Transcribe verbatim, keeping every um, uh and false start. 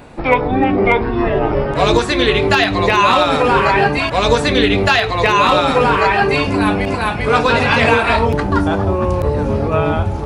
Kalau gue sih milih Dikta ya kalau gue. Kalau gue sih milih Dikta ya kalau gue. Jauh lah anjing, kenapa kenapa. Kalau gue jadi cewek. Satu, dua.